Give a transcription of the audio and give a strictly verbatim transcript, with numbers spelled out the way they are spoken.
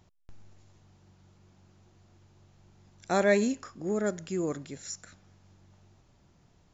араик город георгиевск